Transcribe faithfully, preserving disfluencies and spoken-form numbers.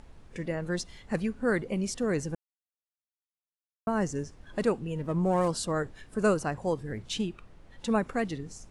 Doctor Danvers, have you heard any stories of advises? I don't mean of a moral sort, for those I hold very cheap. To my prejudice,